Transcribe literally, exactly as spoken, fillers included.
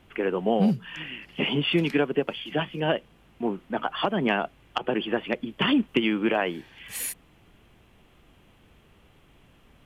ですけれども、うん、先週に比べてやっぱ日差しがもうなんか肌に当たる日差しが痛いっていうぐらい